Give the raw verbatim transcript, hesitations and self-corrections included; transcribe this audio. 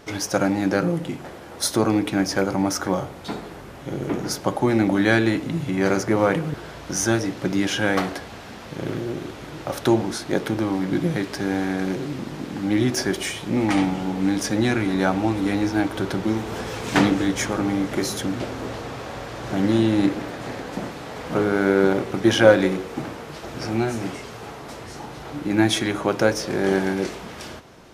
стороне дороги, в сторону кинотеатра «Москва». Спокойно гуляли и разговаривали. Сзади подъезжает автобус, и оттуда выбегает милиция, ну, милиционеры или ОМОН, я не знаю, кто это был. У них были черные костюмы. Они побежали за нами и начали хватать